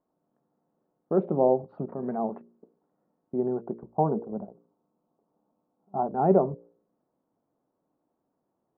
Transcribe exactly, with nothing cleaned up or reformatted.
First of all, some terminology, beginning with the components of an item. Uh, an item